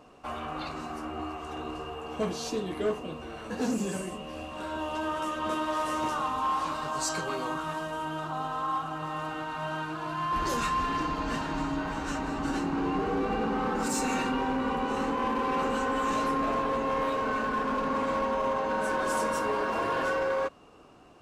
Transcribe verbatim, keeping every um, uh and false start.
Oh shit, your girlfriend. What's going on? What's that?